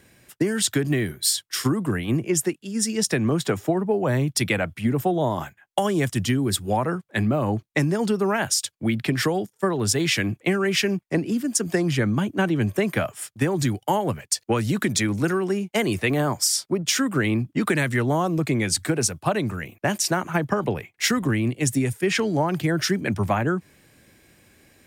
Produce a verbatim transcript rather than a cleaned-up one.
There's good news. TruGreen is the easiest and most affordable way to get a beautiful lawn. All you have to do is water and mow, and they'll do the rest. Weed control, fertilization, aeration, and even some things you might not even think of. They'll do all of it, while you can do literally anything else. With TruGreen, you can have your lawn looking as good as a putting green. That's not hyperbole. TruGreen is the official lawn care treatment provider